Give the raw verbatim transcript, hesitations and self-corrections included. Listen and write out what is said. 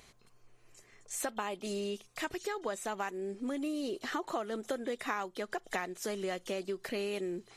สบายดีข้าพเจ้าบัวสวรรค์มื้อนี้เฮาขอเริ่มต้นด้วยข่าวเกี่ยวกับการช่วยเหลือแก่ยูเครน